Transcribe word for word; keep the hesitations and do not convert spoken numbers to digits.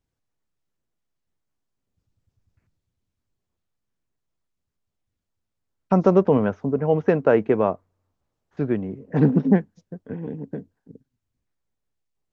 簡単だと思います。本当にホームセンター行けばすぐに